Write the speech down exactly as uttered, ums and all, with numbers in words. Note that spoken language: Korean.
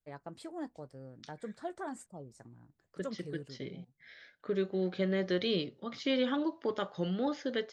약간 피곤했거든. 나 좀 털털한 스타일이잖아. 그 좀 그치, 그치. 게으르고. 그리고 걔네들이 확실히 한국보다 겉모습에